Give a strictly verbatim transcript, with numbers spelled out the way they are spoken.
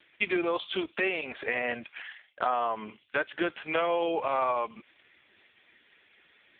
you do those two things, and um, that's good to know. Um,